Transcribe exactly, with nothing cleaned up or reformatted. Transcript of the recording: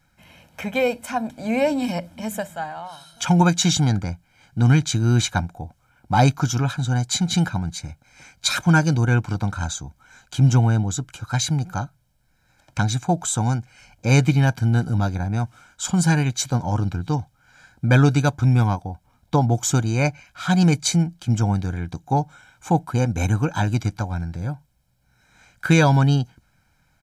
그게 참 유행이 했었어요. 천구백칠십 년대 눈을 지그시 감고 마이크 줄을 한 손에 칭칭 감은 채 차분하게 노래를 부르던 가수 김종호의 모습 기억하십니까? 당시 포크송은 애들이나 듣는 음악이라며 손사래를 치던 어른들도 멜로디가 분명하고 또 목소리에 한이 맺힌 김종호의 노래를 듣고 포크의 매력을 알게 됐다고 하는데요. 그의 어머니